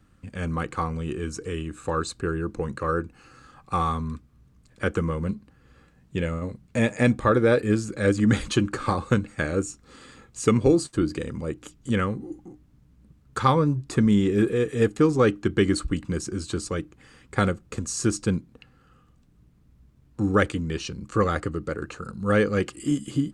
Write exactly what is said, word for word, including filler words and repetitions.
and Mike Conley is a far superior point guard um, at the moment. You know, and, and part of that is, as you mentioned, Colin has some holes to his game. Like, you know, Colin, to me, it, it feels like the biggest weakness is just like kind of consistent recognition, for lack of a better term, right? Like he, he